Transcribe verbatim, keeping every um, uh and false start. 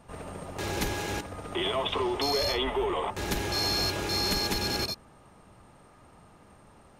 Il nostro U due è in volo.